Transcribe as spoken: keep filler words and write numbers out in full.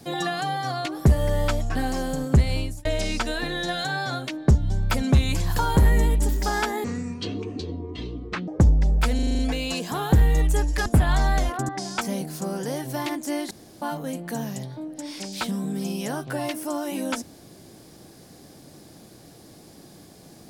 Love, good love. They say good love can be hard to find, can be hard to cut tight. Take full advantage of what we got. Show me you're grateful, use